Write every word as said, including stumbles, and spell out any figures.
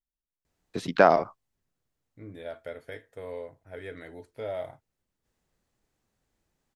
necesitaba. Ya, perfecto, Javier, me gusta,